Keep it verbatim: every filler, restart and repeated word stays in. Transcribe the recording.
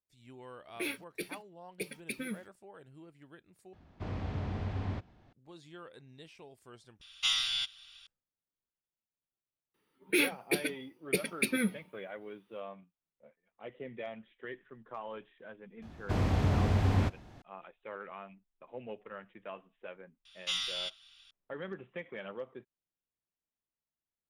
your uh, work. How long have you been a beat writer for, and who have you written for? Was your initial first impression? Yeah, I remember distinctly. I was, um, I came down straight from college as an intern in two thousand seven. Uh, I started on the home opener in two thousand seven, and uh, I remember distinctly, and I wrote this